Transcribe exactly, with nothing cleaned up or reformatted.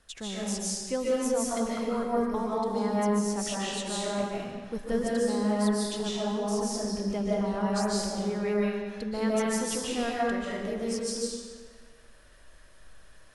Strengths feels itself in accord with all the demands of sexual striving, with those demands which have long since been condemned by our state of rearing, demands of such a character that they resist